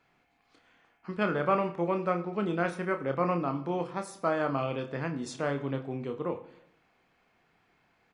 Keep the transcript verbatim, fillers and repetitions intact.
한편 레바논 보건당국은 이날 새벽 레바논 남부 하스바야 마을에 대한 이스라엘군의 공격으로